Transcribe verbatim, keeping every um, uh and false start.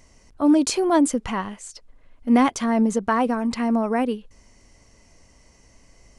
Only two months have passed, and that time is a bygone time already.